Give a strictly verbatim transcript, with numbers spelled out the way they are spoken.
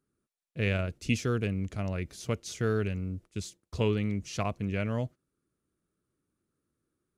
a uh, t-shirt and kind of like sweatshirt and just clothing shop in general.